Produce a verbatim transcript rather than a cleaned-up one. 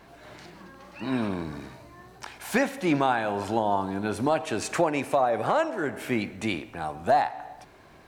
Hmm. fifty miles long and as much as twenty-five hundred feet deep. Now that